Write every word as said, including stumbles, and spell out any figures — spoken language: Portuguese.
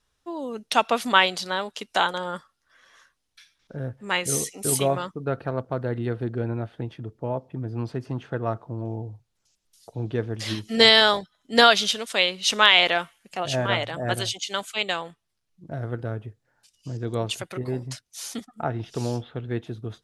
O top of mind, né? O que tá na É, mais eu, em eu cima. gosto daquela padaria vegana na frente do Pop, mas eu não sei se a gente foi lá com o, com o Guia Verdice. Não, não, a gente não foi. Chama Era. Aquela chama Era, Era. Mas a era, gente não foi, não. é verdade. Mas eu A gente gosto foi por daquele. conta. Ah, a gente tomou uns sorvetes